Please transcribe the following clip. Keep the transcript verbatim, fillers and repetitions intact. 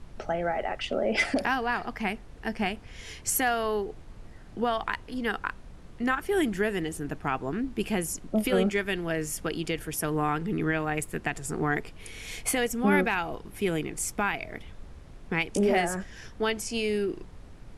playwright, actually. Oh, wow. Okay. Okay. So, well, I, you know, not feeling driven isn't the problem, because mm-hmm. feeling driven was what you did for so long, and you realized that that doesn't work. So it's more mm. about feeling inspired, right? Because yeah. once you